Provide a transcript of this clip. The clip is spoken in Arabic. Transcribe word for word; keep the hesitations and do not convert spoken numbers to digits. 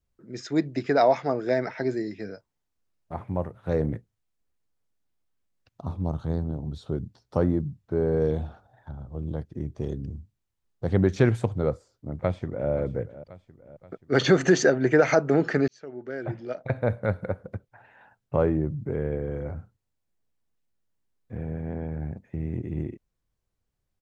مسودي كده او احمر غامق، حاجه زي كده. احمر غامق. احمر غامق ومسود. طيب آه، هقول لك ايه تاني. لكن بيتشرب سخن بس ما ينفعش يبقى بارد. ما شفتش قبل كده حد ممكن يشربه بارد، لا. طيب آه، آه، ايه ايه